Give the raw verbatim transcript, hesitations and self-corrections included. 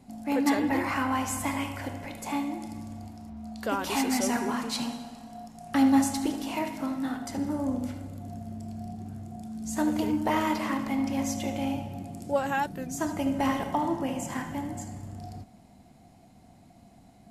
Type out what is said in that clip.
Remember pretending. How I said I could pretend? God, the cameras so are cool. watching. I must be careful not to move. Something okay. bad happened yesterday. What happened? Something bad always happens.